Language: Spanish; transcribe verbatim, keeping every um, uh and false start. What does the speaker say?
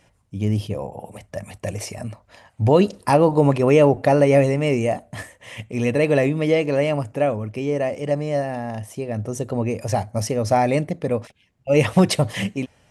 Y yo dije, oh, me está, me está leseando. Voy, hago como que voy a buscar la llave de media y le traigo la misma llave que le había mostrado, porque ella era, era media ciega, entonces como que, o sea, no ciega, usaba lentes, pero no veía mucho.